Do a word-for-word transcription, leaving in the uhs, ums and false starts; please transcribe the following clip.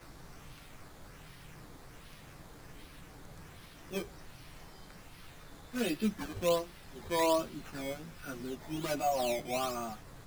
对，对，就比如说，你说以前肯德基卖到哇